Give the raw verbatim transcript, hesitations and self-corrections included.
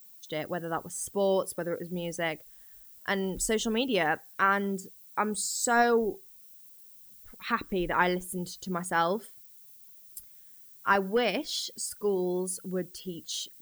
it, whether that was sports, whether it was music and social media. And I'm so happy that I listened to myself. I wish schools would teach